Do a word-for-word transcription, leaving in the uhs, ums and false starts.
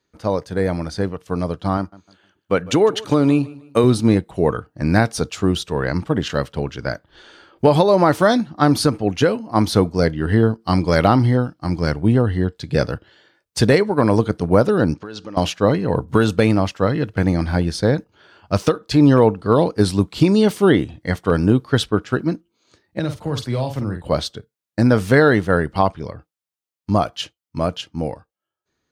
tell it today. I'm going to save it for another time. But George Clooney owes me a quarter, and that's a true story. I'm pretty sure I've told you that. Well, hello, my friend. I'm Simple Joe. I'm so glad you're here. I'm glad I'm here. I'm glad we are here together. Today, we're going to look at the weather in Brisbane, Australia, or Brisbane, Australia, depending on how you say it. A thirteen-year-old girl is leukemia-free after a new CRISPR treatment. And, of course, the often requested and the very, very popular, much, much more.